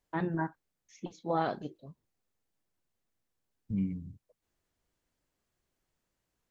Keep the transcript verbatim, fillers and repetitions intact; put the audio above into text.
anak siswa gitu. Hmm.